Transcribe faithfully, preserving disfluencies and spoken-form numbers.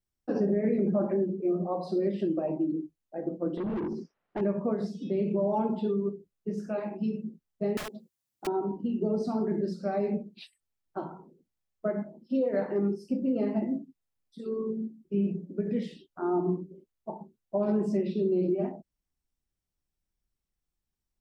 That's a very important you know, observation by the by the Portuguese. And of course, they go on to describe, he then um, he goes on to describe, uh, but here I'm skipping ahead to the British um, organization in India.